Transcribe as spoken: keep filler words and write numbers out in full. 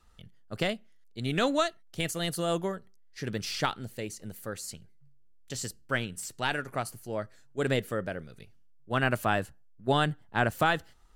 okay? And you know what? Cancel Ansel Elgort should have been shot in the face in the first scene. Just his brain splattered across the floor would have made for a better movie. One out of five. One out of five.